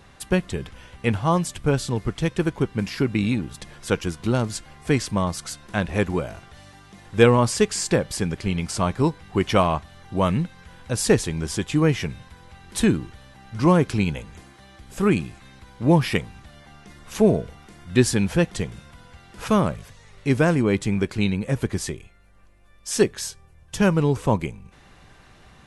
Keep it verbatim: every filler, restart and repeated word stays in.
Expected, enhanced personal protective equipment should be used, such as gloves, face masks, and headwear. There are six steps in the cleaning cycle, which are one. Assessing the situation. two. Dry cleaning. three. Washing. four. Disinfecting. five. Evaluating the cleaning efficacy. six. Terminal fogging.